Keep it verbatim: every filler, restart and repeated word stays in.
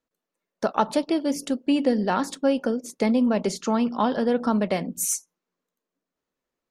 The objective is to be the last vehicle standing by destroying all other combatants.